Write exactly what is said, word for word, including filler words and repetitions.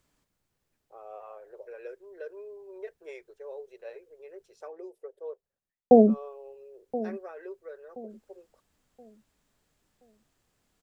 uh, gọi là lớn lớn nhất nhì của châu Âu gì đấy, hình như nó chỉ sau Louvre thôi. Ừ. Uh, ừ. Anh vào Louvre nó cũng không